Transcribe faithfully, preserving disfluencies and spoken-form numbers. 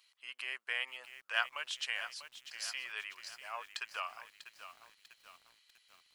He gave Banyan that much chance to see that he was out to die.